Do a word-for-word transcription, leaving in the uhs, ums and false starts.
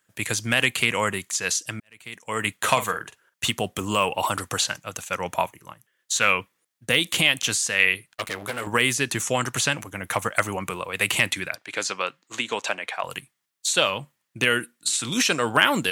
because Medicaid already exists and Medicaid already covered people below one hundred percent of the federal poverty line. So they can't just say, okay, we're going to raise it to four hundred percent. We're going to cover everyone below it. They can't do that because of a legal technicality. So their solution around